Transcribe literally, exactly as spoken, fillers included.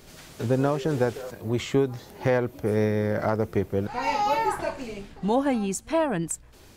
The notion that we should help uh, other people. Mohayi's parents